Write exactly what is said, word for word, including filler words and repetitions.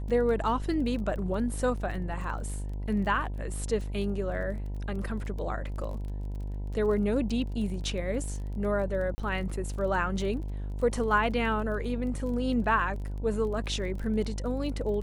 There would often be but one sofa in the house, and that a stiff, angular, uncomfortable article. There were no deep easy chairs, nor other appliances for lounging, for to lie down or even to lean back was a luxury permitted only to old